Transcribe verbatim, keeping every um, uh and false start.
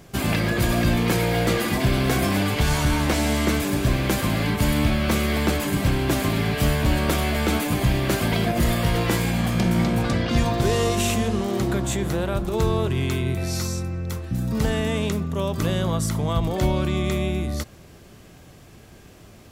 E o peixe nunca tivera dores, nem problemas com amores.